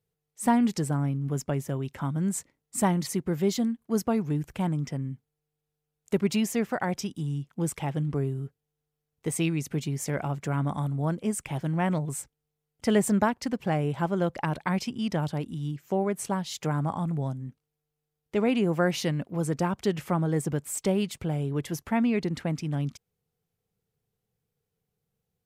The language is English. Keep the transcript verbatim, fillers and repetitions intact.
Sound design was by Zoe Commons. Sound supervision was by Ruth Kennington. The producer for R T E was Kevin Brew. The series producer of Drama on One is Kevin Reynolds. To listen back to the play, have a look at rte.ie forward slash drama on one. The radio version was adapted from Elizabeth's stage play, which was premiered in twenty nineteen.